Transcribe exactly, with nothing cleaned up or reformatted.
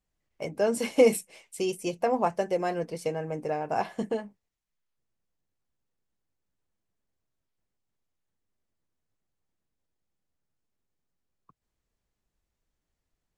Entonces, sí, sí, estamos bastante mal nutricionalmente, la verdad.